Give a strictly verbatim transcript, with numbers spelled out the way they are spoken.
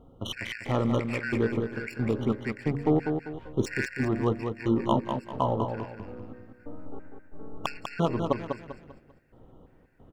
Try to make sure that you're careful, especially with what you do all, all, all, all.